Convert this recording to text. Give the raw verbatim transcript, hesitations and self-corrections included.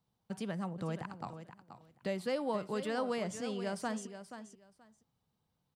基本上我都会打到。对，所以我我觉得我也是一个算是